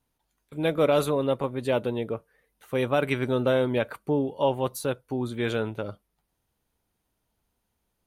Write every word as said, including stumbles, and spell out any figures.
Pewnego razu ona powiedziała do niego: — Twoje wargi wyglądają jak pół owoce, pół zwierzęta.